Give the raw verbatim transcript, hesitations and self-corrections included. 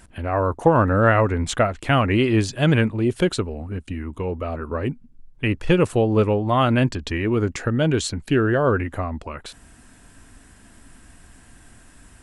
and our coroner out in Scott County is eminently fixable if you go about it right. A pitiful little non-entity with a tremendous inferiority complex.